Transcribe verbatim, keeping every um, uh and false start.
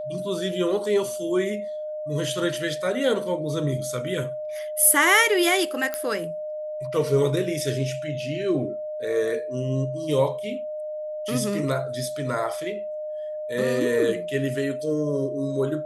Inclusive, ontem eu fui num restaurante vegetariano com alguns amigos, sabia? Sério? E aí, como é que foi? Então foi uma delícia. A gente pediu é, um nhoque de, Uhum. espina- de espinafre, é, Hum. que ele veio com um molho